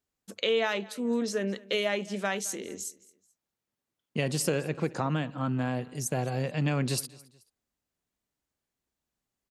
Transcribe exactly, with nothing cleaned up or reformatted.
A I tools and A I devices. Yeah, just a, a quick comment on that is that I, I know in just